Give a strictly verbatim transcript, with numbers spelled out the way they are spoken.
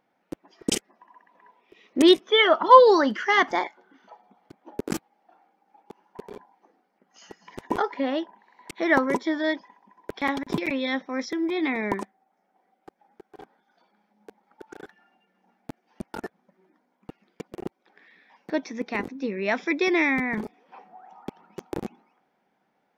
Me too. Holy crap, that... Okay. Head over to the cafeteria for some dinner. Go to the cafeteria for dinner.